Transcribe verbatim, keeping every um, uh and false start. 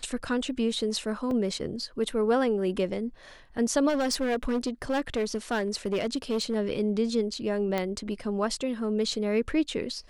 for contributions for home missions, which were willingly given, and some of us were appointed collectors of funds for the education of indigent young men to become Western home missionary preachers.